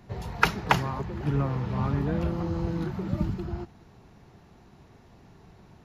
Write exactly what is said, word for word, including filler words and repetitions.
Gila banget.